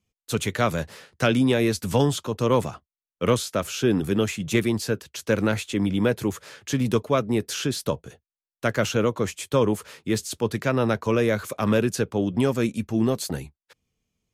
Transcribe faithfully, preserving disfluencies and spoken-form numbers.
Co ciekawe, ta linia jest wąskotorowa. Rozstaw szyn wynosi dziewięćset czternaście milimetrów, czyli dokładnie trzy stopy. Taka szerokość torów jest spotykana na kolejach w Ameryce Południowej i Północnej.